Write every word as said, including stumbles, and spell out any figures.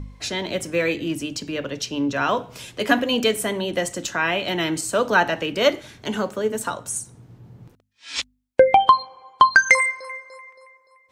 it's very easy to be able to change out. The company did send me this to try, and I'm so glad that they did, and hopefully this helps.